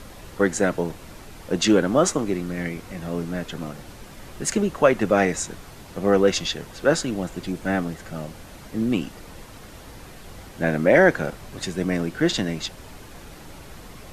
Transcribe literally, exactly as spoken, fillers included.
For example, a Jew and a Muslim getting married in holy matrimony. This can be quite divisive of a relationship, especially once the two families come and meet. Now in America, which is a mainly Christian nation,